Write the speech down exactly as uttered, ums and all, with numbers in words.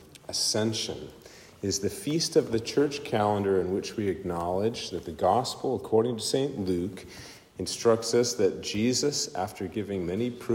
Ascension is the feast of the church calendar in which we acknowledge that the gospel, according to Saint Luke, instructs us that Jesus, after giving many proofs